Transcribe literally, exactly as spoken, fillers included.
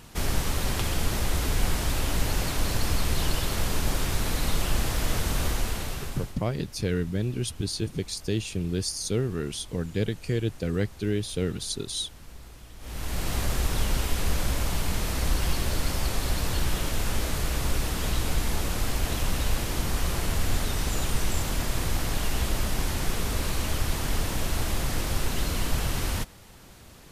Proprietary vendor-specific station list servers or dedicated directory services.